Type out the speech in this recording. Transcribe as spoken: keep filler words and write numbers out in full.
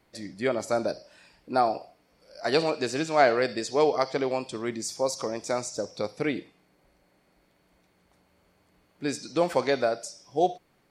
Do, do you understand that? Now, I just want, there's a reason why I read this. What we actually want to read is First Corinthians chapter three. Please don't forget that hope